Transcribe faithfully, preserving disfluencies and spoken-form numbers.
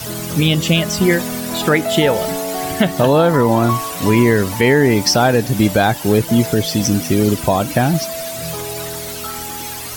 Me and Chance here, straight chilling. Hello, everyone. We are very excited to be back with you for season two of the podcast.